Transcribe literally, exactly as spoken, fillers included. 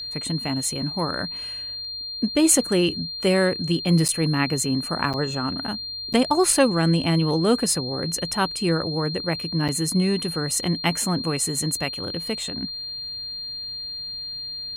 fiction, fantasy, and horror. Basically, they're the industry magazine for our genre. They also run the annual Locus Awards, a top-tier award that recognizes new, diverse, and excellent voices in speculative fiction.